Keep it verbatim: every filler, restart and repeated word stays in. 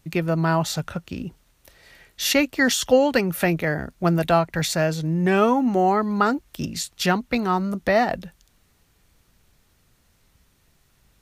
give the mouse a cookie. Shake your scolding finger when the doctor says, no more monkeys jumping on the bed.